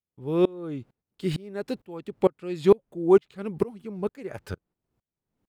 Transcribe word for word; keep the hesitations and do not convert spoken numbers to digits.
وٲے کِہیٖنۍ نہٕ تہٕ توتہِ پٔٹھرٲوۍزیٚو کوج کھٮ۪نہٕ برٛونٛہہ یہِ مٔکٕرۍ اَتھٕ